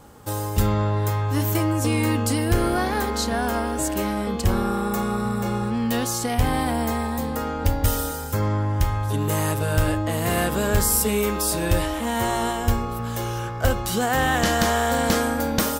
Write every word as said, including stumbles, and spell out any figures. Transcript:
The things you do I just can't understand. You never ever seem to have a plan.